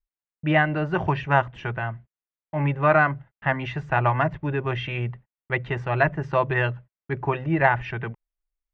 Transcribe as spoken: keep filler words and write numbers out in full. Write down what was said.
بی‌اندازه خوشوقت شدم. امیدوارم همیشه سلامت بوده باشید و کسالت سابق به کلی رفع شده بود.